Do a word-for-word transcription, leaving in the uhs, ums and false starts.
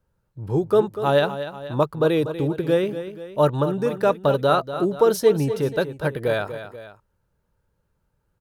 भूकंप आया, मकबरे टूट गए और मंदिर का पर्दा ऊपर से नीचे तक फट गया।